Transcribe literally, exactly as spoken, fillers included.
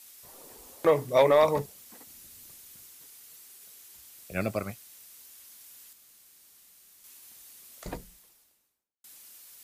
No, va uno abajo. Viene uno por mí.